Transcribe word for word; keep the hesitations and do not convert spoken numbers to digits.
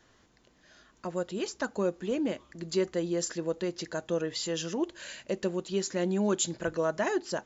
А вот есть такое племя, где-то, если вот эти, которые все жрут, это вот если они очень проголодаются,